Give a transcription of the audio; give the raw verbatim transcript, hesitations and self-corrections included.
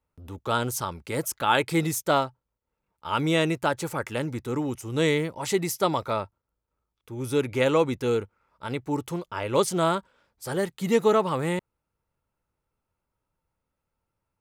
दुकान सामकेंच काळखें दिसता. आमी आनी ताचे फाटल्यान भितर वचूं नये अशें दिसता म्हाका. तूं जर गेलो भितर आनी परतून आयलोच ना जाल्यार कितें करप हावें?